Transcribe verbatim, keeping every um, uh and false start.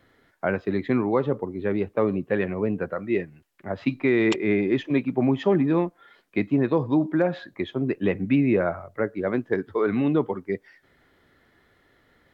a la selección uruguaya porque ya había estado en Italia noventa también. Así que eh, es un equipo muy sólido, que tiene dos duplas que son de la envidia prácticamente de todo el mundo, porque